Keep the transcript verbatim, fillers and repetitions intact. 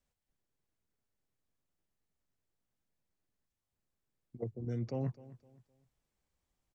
Dans combien de temps?